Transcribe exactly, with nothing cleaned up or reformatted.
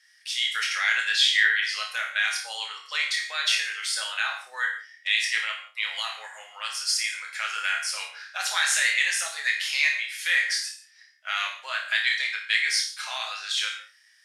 key for Strider this year. He's left that fastball over the plate too much. Hitters are selling out for it, and he's given up, you know, a lot more home runs this season because of that. So that's why I say it is something that can be fixed. Uh, but I do think the biggest cause is just